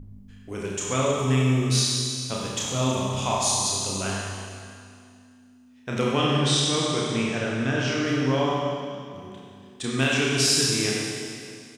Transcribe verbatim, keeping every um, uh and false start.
were the twelve names of the twelve apostles of the Lamb. And the one who spoke with me had a measuring rod to measure the city and